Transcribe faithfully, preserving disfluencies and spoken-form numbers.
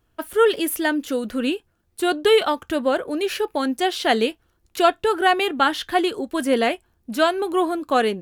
জাফরুল ইসলাম চৌধুরী চোদ্দই অক্টোবর ঊনিশশো পঞ্চাশ সালে চট্টগ্রামের বাঁশখালী উপজেলায় জন্মগ্রহণ করেন।